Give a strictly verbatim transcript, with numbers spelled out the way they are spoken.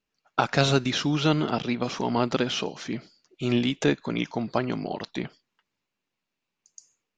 A casa di Susan arriva sua madre Sophie, in lite con il compagno Morty.